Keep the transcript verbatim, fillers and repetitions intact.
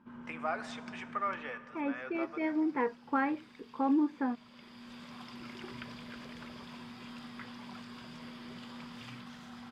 tem vários tipos de projetos, é, né? Eu queria tava... perguntar quais, como são.